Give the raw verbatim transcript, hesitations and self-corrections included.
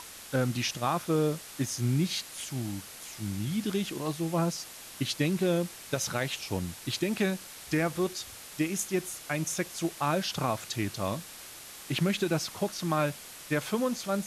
Ähm, die Strafe ist nicht zu zu niedrig oder so was. Ich denke, das reicht schon. Ich denke, der wird der ist jetzt ein Sexualstraftäter. Ich möchte das kurz mal der fünfundzwanzig